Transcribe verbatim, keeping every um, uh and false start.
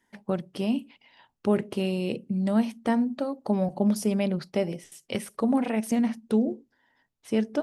¿Por qué? Porque no es tanto como cómo se llamen ustedes, es cómo reaccionas tú, ¿cierto?